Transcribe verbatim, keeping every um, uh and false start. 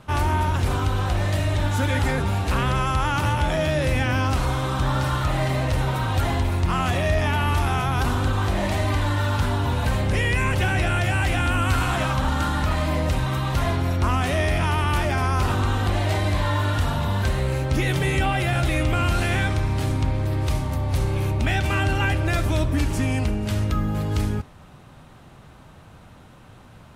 Say it again.